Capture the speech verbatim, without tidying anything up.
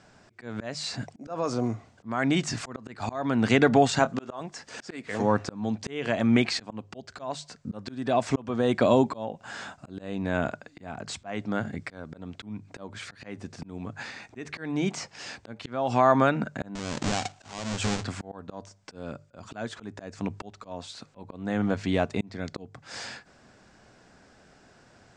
Wes. Dat was hem. Maar niet voordat ik Harmen Ridderbos heb bedankt. Zeker. Voor het monteren en mixen van de podcast. Dat doet hij de afgelopen weken ook al. Alleen, uh, ja, het spijt me. Ik uh, ben hem toen telkens vergeten te noemen. Dit keer niet. Dankjewel, Harmen. En uh, ja, Harmen zorgt ervoor dat de uh, geluidskwaliteit van de podcast, ook al nemen we via het internet op,